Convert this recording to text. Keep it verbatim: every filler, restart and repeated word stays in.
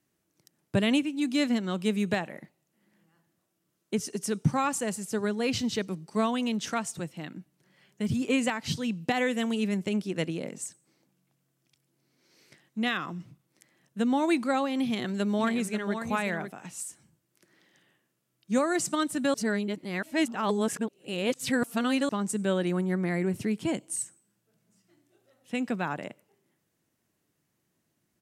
But anything you give him, he'll give you better. It's, it's a process. It's a relationship of growing in trust with him, that he is actually better than we even think he, that he is. Now, the more we grow in him, the more him, he's going to require of us. Your responsibility it's your responsibility when you're married with three kids. Think about it.